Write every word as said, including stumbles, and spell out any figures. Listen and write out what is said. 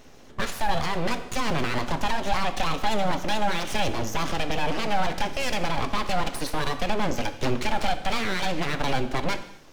نحصل الآن مجانا على كتالوج آي تي ألفين واثنين وعشرين الزاخر بالإلهام والكثير من الآفات والإكسسوارات المنزلة. يمكنك الاطلاع عليه عبر الإنترنت